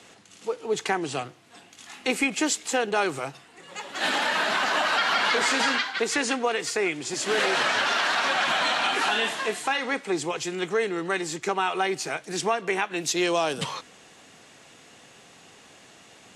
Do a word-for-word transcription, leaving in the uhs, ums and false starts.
Wh which camera's on? If you just turned over... this, isn't, this isn't what it seems. It's really... And if, if Faye Ripley's watching in the green room ready to come out later, this won't be happening to you either.